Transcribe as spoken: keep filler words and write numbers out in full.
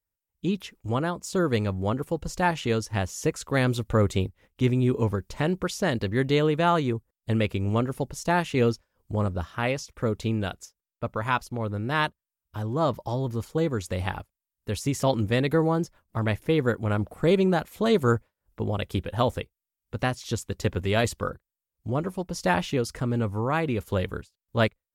Each one-ounce serving of Wonderful Pistachios has six grams of protein, giving you over ten percent of your daily value and making Wonderful Pistachios one of the highest protein nuts. But perhaps more than that, I love all of the flavors they have. Their sea salt and vinegar ones are my favorite when I'm craving that flavor but want to keep it healthy. But that's just the tip of the iceberg. Wonderful Pistachios come in a variety of flavors, like